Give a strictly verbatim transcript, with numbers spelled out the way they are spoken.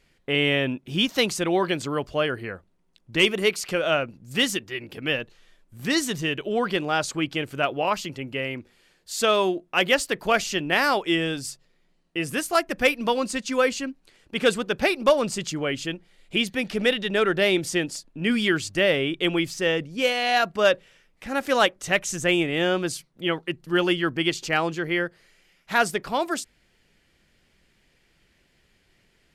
and he thinks that Oregon's a real player here. David Hicks uh, visit didn't commit, visited Oregon last weekend for that Washington game. So I guess the question now is, is this like the Peyton Bowen situation? Because with the Peyton Bowen situation, he's been committed to Notre Dame since New Year's Day, and we've said, yeah, but kind of feel like Texas A and M is, you know, it really your biggest challenger here. Has the conversation